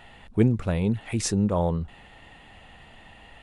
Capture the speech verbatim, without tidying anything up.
Gwynplaine hastened on.